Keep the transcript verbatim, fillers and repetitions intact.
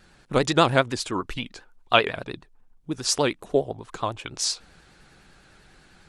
But I did not have this to repeat, I added, with a slight qualm of conscience.